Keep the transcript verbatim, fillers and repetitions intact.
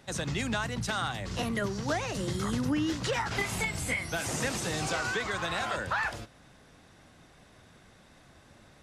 It's a new night in time. And away we go. The Simpsons. The Simpsons are bigger than ever.